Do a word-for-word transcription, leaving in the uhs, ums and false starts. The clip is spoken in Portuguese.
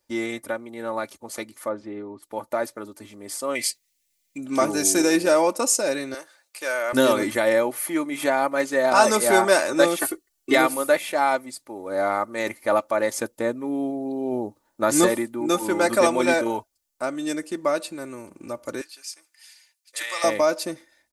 E entra a menina lá que consegue fazer os portais para as outras dimensões. Mas o... esse daí já é outra série, né? Que é a Não, menina... já é o filme já, mas é a... Ah, no é filme... A... É, no Cha... fi... E a Amanda Chaves, pô. É a América, que ela aparece até no... Na no... série do No filme é aquela Demolidor. Mulher... A menina que bate, né? No... Na parede, assim. Tipo, é... ela bate...